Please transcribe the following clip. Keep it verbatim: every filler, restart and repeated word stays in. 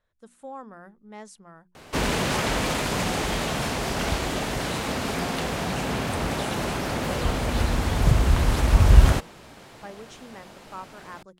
The former, Mesmer, by which he meant the proper application